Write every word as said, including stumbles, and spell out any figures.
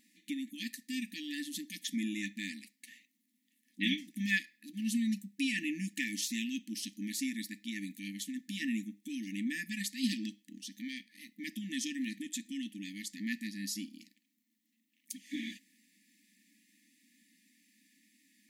niin kuin aika tarkalleen semmoisen kaksi milliä päällekkäin. Ja kun mä, mulla on semmoinen niin pieni nykäys siellä lopussa, kun mä siirryn sitä Kievin kahvaa, semmoinen pieni niin kolo, niin mä en vedä sitä ihan loppuun. Kun mä, mä tunnen sormella, että nyt se kolo tulee vastaan, mä jätän sen siihen. Okay.